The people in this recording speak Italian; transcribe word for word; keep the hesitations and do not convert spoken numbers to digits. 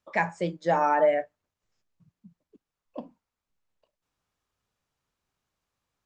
cazzeggiare.